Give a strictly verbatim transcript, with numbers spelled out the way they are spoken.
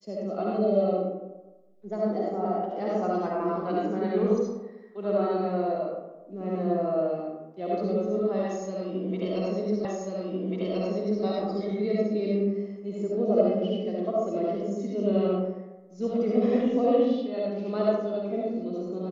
halt so andere Sachen erst mal als erstes am Tag mache, dann ist meine Lust oder meine meine, ja, Motivation halt, ähm, wieder ans Handy zu greifen wieder ans Handy zu greifen, auf Social Media zu gehen, nicht so groß, aber ich erwische mich dann trotzdem, weil ich finde, das ist wie so 'ne Sucht, die man halt voll schwer schon mal das drüber kämpfen muss, dass man